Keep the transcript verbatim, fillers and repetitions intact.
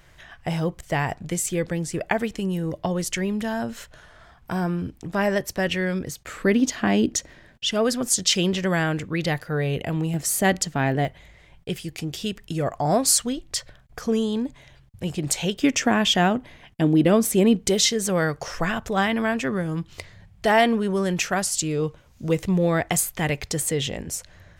I hope that this year brings you everything you always dreamed of. Um, Violet's bedroom is pretty tight. She always wants to change it around, redecorate, and we have said to Violet, if you can keep your ensuite clean, you can take your trash out, and we don't see any dishes or crap lying around your room, then we will entrust you with more aesthetic decisions.